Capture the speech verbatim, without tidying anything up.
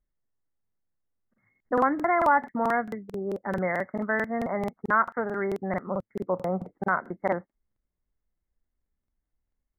The one that I watch more of is the American version, and it's not for the reason that most people think. It's not because